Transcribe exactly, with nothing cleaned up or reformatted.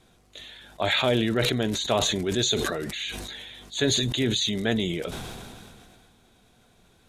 I highly recommend starting with this approach, since it gives you many of